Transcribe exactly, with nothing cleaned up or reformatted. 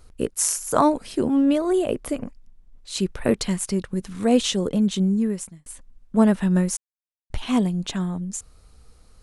It's so humiliating, she protested with racial ingenuousness, one of her most compelling charms.